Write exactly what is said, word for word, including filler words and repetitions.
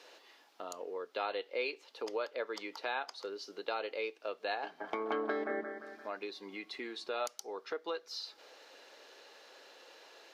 uh, or dotted eighth to whatever you tap. So this is the dotted eighth of that. Want to do some U two stuff or triplets.